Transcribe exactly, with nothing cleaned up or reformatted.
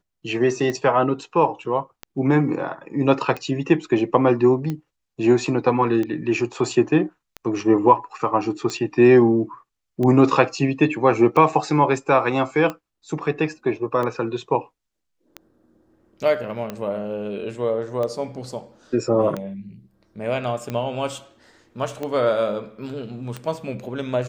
je vais essayer de faire un autre sport, tu vois, ou même euh, une autre activité, parce que j'ai pas mal de hobbies. J'ai aussi notamment les, les, les jeux de société, donc je vais voir pour faire un jeu de société ou, ou une autre activité, tu vois. Je vais pas forcément rester à rien faire sous prétexte que je veux pas à la salle de sport. Ouais, carrément, je vois, euh, je vois, je vois à cent pour cent. C'est Mais, ça. euh, mais ouais, non, c'est marrant. Moi, je, moi, je trouve, euh, mon- mon- je pense que mon problème majeur,